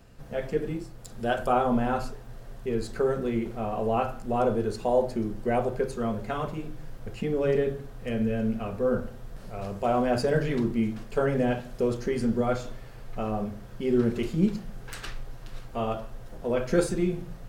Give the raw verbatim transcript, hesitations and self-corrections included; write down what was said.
activities. That biomass is currently, uh, a lot, lot of it is hauled to gravel pits around the county, accumulated, and then uh, burned. Uh, biomass energy would be turning that those trees and brush um, either into heat, uh, electricity,